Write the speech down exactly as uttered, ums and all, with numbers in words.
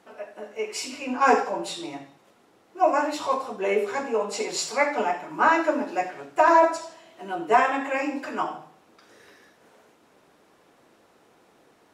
Ik zie geen uitkomst meer. Nou, waar is God gebleven? Gaat hij ons eerst strekken lekker maken met lekkere taart en dan daarna krijg je een knal.